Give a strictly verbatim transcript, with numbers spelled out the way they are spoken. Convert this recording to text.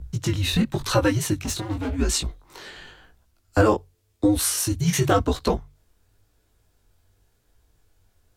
Itelifé pour travailler cette question d'évaluation. Alors, on s'est dit que c'était important